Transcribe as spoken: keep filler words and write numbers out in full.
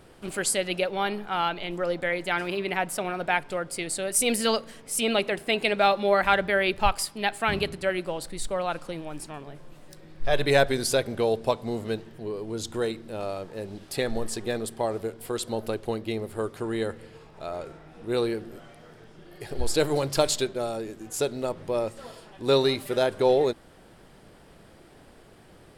for Sid to get one um, and really bury it down. We even had someone on the back door too. So it seems to seem like they're thinking about more how to bury pucks net front and get the dirty goals, because we score a lot of clean ones normally. Had to be happy with the second goal. Puck movement w- was great, uh, and Tam once again was part of it. First multi-point game of her career. Uh, really, uh, almost everyone touched it, uh, setting up uh, Lily for that goal.